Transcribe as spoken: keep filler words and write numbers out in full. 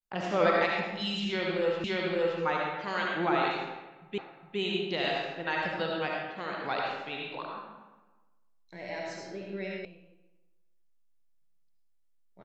I feel like I could easier live, easier live my current life be, being deaf than I could live my current life being blind. I absolutely agree.